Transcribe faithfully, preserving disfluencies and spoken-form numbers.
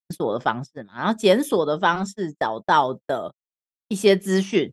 索的方式嘛，然后检索的方式找到的一些资讯，